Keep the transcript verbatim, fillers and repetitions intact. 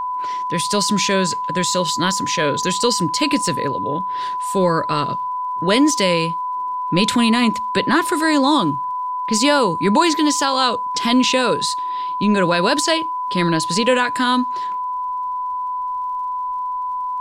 There's still some shows, there's still, not some shows, there's still some tickets available for uh, Wednesday, May twenty-ninth, but not for very long. Because, yo, your boy's going to sell out ten shows. You can go to my website, Cameron Esposito dot com.